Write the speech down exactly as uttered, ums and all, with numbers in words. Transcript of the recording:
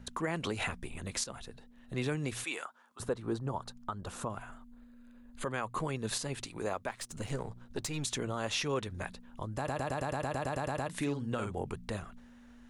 was grandly happy and excited, and his only fear was that he was not under fire. From our coign of safety with our backs to the hill, the teamster and I assured him that, on that, that, that, that, that, that, that, that, that field no more but down.